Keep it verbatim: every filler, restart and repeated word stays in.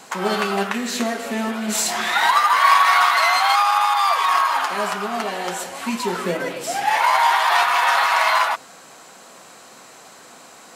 We're working on new short films, as well as feature films.